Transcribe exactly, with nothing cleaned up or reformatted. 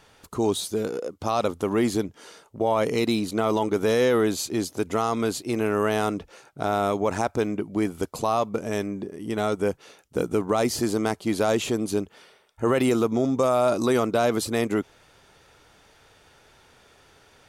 Of course, the part of the reason why Eddie's no longer there is is the dramas in and around uh, what happened with the club, and you know the the, the racism accusations, and Heredia Lumumba, Leon Davis, and Andrew